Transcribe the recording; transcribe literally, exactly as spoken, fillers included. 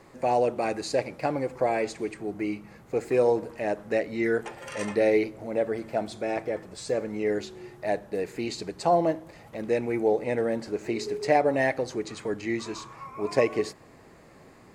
followed by the second coming of Christ, which will be fulfilled at that year and day whenever he comes back after the seven years at the Feast of Atonement. And then we will enter into the Feast of Tabernacles, which is where Jesus will take his